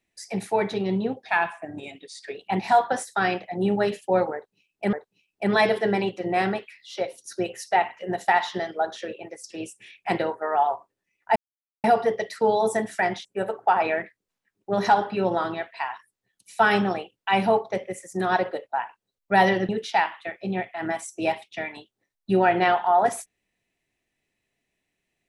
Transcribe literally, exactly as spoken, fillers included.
in forging a new path in the industry and help us find a new way forward in, in light of the many dynamic shifts we expect in the fashion and luxury industries and overall. I hope that the tools and friendship you have acquired will help you along your path. Finally, I hope that this is not a goodbye, rather the new chapter in your M S V F journey. You are now all